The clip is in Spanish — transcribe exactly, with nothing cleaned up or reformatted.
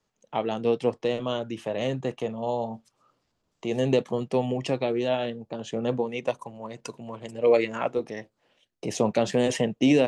hablando de otros temas diferentes que no tienen de pronto mucha cabida en canciones bonitas como esto, como el género vallenato, que, que son canciones sentidas,